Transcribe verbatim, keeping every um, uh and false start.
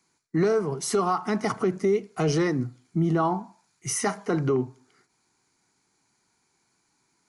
L'œuvre sera interprétée à Gênes, Milan et Certaldo.